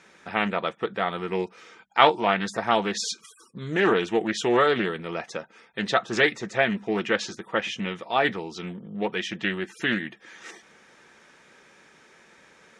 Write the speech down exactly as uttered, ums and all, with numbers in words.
handout I've put down a little outline as to how this mirrors what we saw earlier in the letter. In chapters eight to ten, Paul addresses the question of idols and what they should do with food.